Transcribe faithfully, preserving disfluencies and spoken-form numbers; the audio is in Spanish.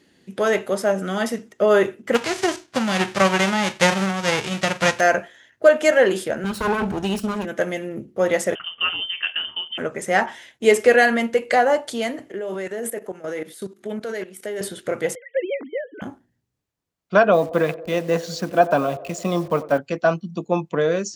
Tipo de cosas, ¿no? Ese o creo que ese es como el problema eterno de interpretar cualquier religión, no solo el budismo, sino también podría ser o lo que sea, y es que realmente cada quien lo ve desde como de su punto de vista y de sus propias experiencias, ¿no? Claro, pero es que de eso se trata, ¿no? Es que sin importar qué tanto tú compruebes